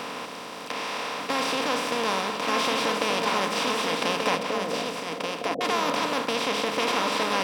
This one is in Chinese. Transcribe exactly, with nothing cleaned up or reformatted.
那希克斯呢，他深深被他的妻子给感动了，知道他们彼此是非常深爱